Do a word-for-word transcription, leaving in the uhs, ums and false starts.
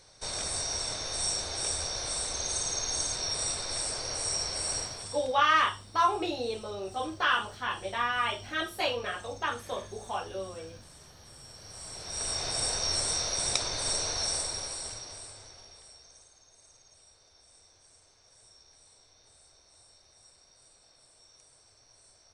กูว่าต้องมีมึงส้มตำขาดไม่ได้ห้ามเซ็งนะต้องตำสดกูขอเลย